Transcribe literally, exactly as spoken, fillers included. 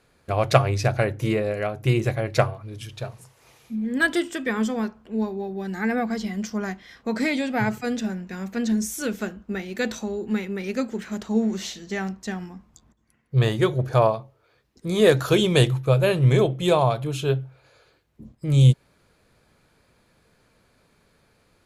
然后涨一下开始跌，然后跌一下开始涨，就就这样子。嗯，那就就比方说我我我我拿两百块钱出来，我可以就是把它分成，比方分成四份，每一个投每每一个股票投五十，这样这样吗？每一个股票你也可以每个股票，但是你没有必要啊，就是你